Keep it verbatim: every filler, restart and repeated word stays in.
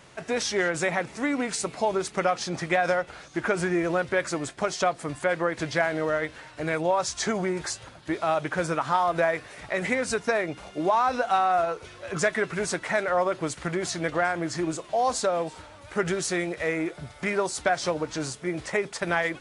This year, as they had three weeks to pull this production together because of the Olympics. It was pushed up from February to January, and they lost two weeks uh, because of the holiday. And here's the thing. While uh, executive producer Ken Ehrlich was producing the Grammys, he was also producing a Beatles special, which is being taped tonight.